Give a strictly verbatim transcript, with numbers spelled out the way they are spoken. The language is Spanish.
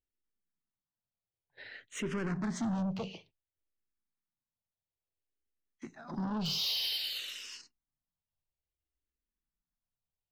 Si fuera presidente, uy,